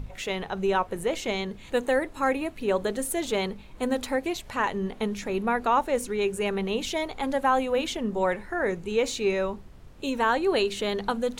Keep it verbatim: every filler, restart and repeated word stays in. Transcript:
of the opposition, the third party appealed the decision, and the Turkish Patent and Trademark Office Re-examination and Evaluation Board heard the issue. Evaluation of the